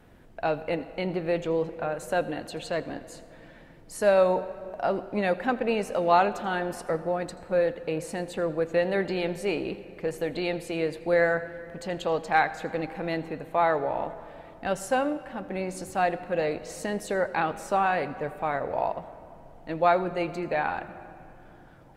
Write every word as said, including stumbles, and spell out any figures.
of in individual uh, subnets or segments. So, uh, you know, companies a lot of times are going to put a sensor within their D M Z, because their D M Z is where potential attacks are going to come in through the firewall. Now, some companies decide to put a sensor outside their firewall. And why would they do that?